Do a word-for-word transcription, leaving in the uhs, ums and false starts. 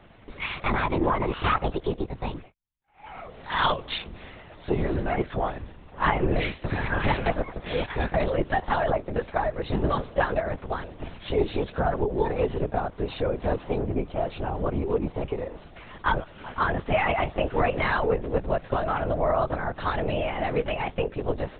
And I'd be more than happy to give you the thing. Ouch. So here's a nice one. I really, at least that's how I like to describe her. She's the most down-to-earth one. She, she's credible. What is it about this show? It does seem to be catching on. What do you, what do you think it is? Um, honestly, I, I think right now with, with what's going on in the world and our economy and everything, I think people just